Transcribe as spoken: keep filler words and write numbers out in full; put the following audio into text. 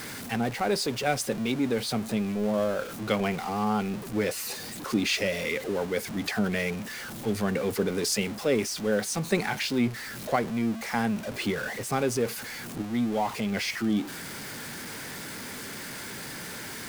And I try to suggest that maybe there's something more going on with cliche or with returning over and over to the same place, where something actually quite new can appear. It's not as if rewalking a street